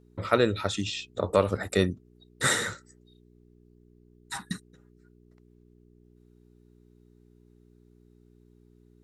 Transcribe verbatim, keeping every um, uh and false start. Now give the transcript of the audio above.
محل الحشيش لو تعرف الحكايه دي.